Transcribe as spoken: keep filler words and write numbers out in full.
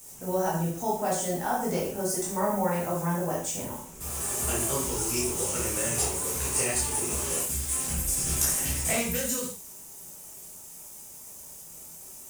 We'll have a new poll question of the day posted tomorrow morning over on the web channel. An unbelievable, unimaginable catastrophe. A vigil.